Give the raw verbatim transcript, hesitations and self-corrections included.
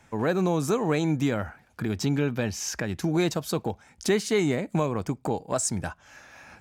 레드노즈 레인디어 그리고 징글벨스까지 두 곡의 접속곡 제시의 음악으로 듣고 왔습니다.